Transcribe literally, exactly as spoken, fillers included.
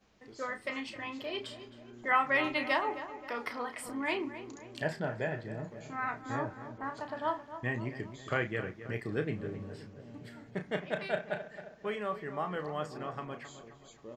You're finished rain gauge. You're all ready to go. Go collect some rain. That's not bad, you know? Uh, no, yeah. Not bad at all. Man, you could probably get a, make a living doing this. Well, you know, if your mom ever wants to know how much